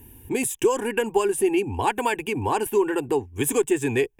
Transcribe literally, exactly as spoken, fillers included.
మీ store return పాలసీని మాటిమాటికి మారుస్తూ ఉండడంతో విసుగొచ్చేసింది.